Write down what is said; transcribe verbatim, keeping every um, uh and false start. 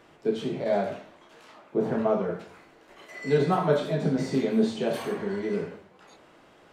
that she had with her mother. And there's not much intimacy in this gesture here either.